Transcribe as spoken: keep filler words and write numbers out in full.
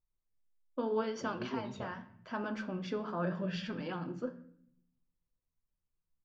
我我也想对，如果看一你想下他们重修好以后是什么样子。